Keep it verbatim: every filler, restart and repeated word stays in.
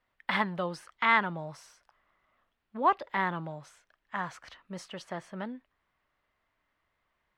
And those animals." "What animals?" asked Mister Sesamon.